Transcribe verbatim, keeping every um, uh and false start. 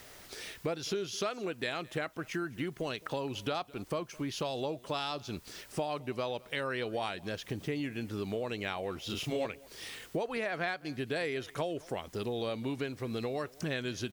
But as soon as the sun went down, temperature, dew point closed up, and folks, we saw low clouds and fog develop area-wide, and that's continued into the morning hours this morning. What we have happening today is a cold front that'll uh, move in from the north, and as it